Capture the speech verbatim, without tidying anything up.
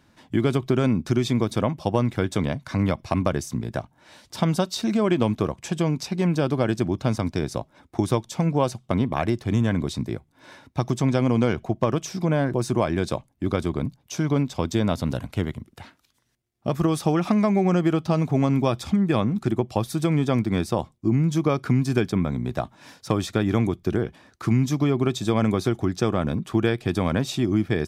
유가족들은 들으신 것처럼 법원 결정에 강력 반발했습니다. 참사 칠 개월이 넘도록 최종 책임자도 가리지 못한 상태에서 보석 청구와 석방이 말이 되느냐는 것인데요. 박 구청장은 오늘 곧바로 출근할 것으로 알려져 유가족은 출근 저지에 나선다는 계획입니다. 앞으로 서울 한강공원을 비롯한 공원과 천변 그리고 버스 정류장 등에서 음주가 금지될 전망입니다. 서울시가 이런 곳들을 금주구역으로 지정하는 것을 골자로 하는 조례 개정안을 시의회에